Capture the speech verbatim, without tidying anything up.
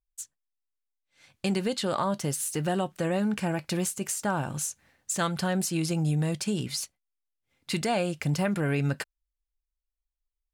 Individual artists develop their own characteristic styles, sometimes using new motifs. Today, contemporary